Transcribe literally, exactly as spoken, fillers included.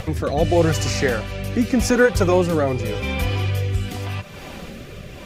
for all boaters to share. Be considerate to those around you.